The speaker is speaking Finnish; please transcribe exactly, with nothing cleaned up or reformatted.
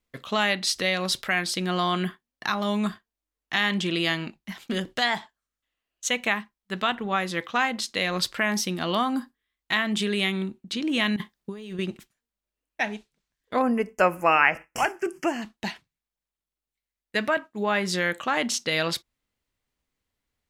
Clydesdales prancing along, along Anglian, sekä The Budweiser Clydesdales prancing along, and Gillian, Gillian waving. On nyt on vaikka. The Budweiser Clydesdales